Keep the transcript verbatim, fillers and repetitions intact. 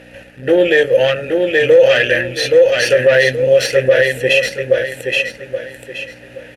do live on do live low islands, low islands survive mostly by fishing.